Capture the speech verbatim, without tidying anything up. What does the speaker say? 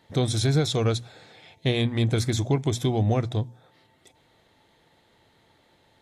Entonces esas horas, en, mientras que su cuerpo estuvo muerto,